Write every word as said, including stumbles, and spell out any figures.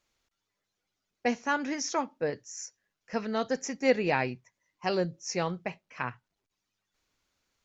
Bethan Rhys-Roberts, cyfnod y Tuduriaid, helyntion Beca.